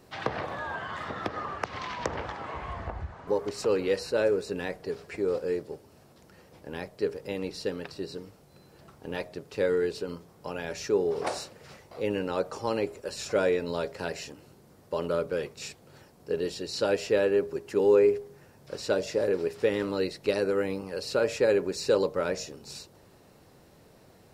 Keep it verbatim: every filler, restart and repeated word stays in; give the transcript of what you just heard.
What we saw yesterday was an act of pure evil, an act of anti-Semitism, an act of terrorism on our shores in an iconic Australian location, Bondi Beach, that is associated with joy, associated with families gathering, associated with celebrations.